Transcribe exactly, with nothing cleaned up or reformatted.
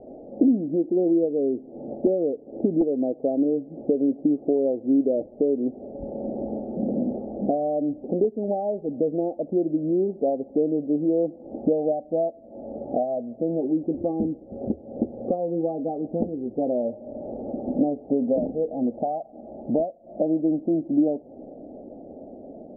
Here today we have a Starrett tubular micrometer, seventy-two four L Z thirty. Um, Condition-wise, it does not appear to be used. All the standards are here, still wrapped up. Uh, the thing that we could find, probably why it got returned, is it's got a nice big uh, hit on the top, but everything seems to be okay.